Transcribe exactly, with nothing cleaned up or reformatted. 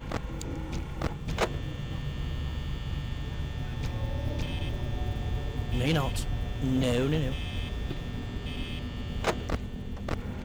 May not. No, no, no.